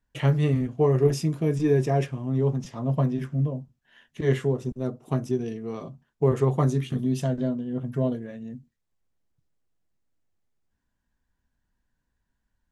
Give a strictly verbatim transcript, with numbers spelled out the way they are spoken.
产品或者说新科技的加成有很强的换机冲动，这也是我现在不换机的一个，或者说换机频率下降的一个很重要的原因。